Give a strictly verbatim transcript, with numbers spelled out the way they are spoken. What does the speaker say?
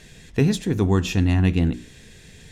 The history of the word shenanigan